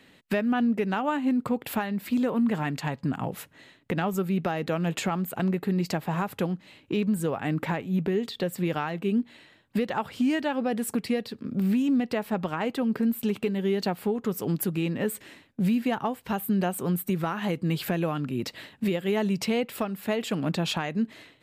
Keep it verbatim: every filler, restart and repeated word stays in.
Wenn man genauer hinguckt, fallen viele Ungereimtheiten auf. Genauso wie bei Donald Trumps angekündigter Verhaftung, ebenso ein K I-Bild, das viral ging, wird auch hier darüber diskutiert, wie mit der Verbreitung künstlich generierter Fotos umzugehen ist, wie wir aufpassen, dass uns die Wahrheit nicht verloren geht, wir Realität von Fälschung unterscheiden,